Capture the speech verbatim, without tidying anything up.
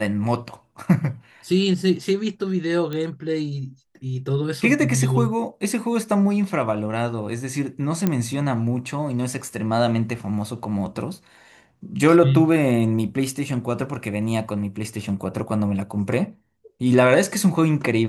en moto. Sí, sí, sí he visto video, gameplay y, y todo eso, Fíjate que ese pero juego, ese juego está muy infravalorado, es decir, no se menciona mucho y no es extremadamente famoso como otros. Yo lo sí. tuve en mi PlayStation cuatro porque venía con mi PlayStation cuatro cuando me la compré. Y la verdad es que es un juego increíble.